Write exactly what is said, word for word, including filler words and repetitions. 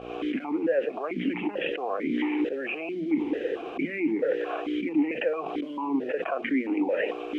Um, that's a great success story. The regime behavior in NATO, um, the country anyway.